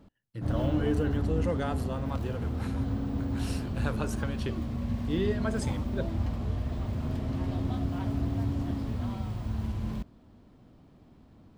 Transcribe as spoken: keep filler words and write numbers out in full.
Então eles dormiam todos jogados lá na madeira mesmo. É basicamente. E, mas assim.